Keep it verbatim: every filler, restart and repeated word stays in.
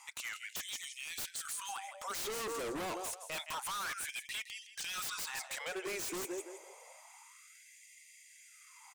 Preserve their wealth and provide for the people, causes, and communities they